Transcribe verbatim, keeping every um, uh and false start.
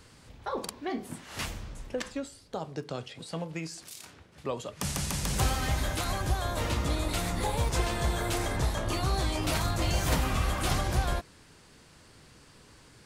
Oh, mints. Let's just stop the touching. Some of these blows up.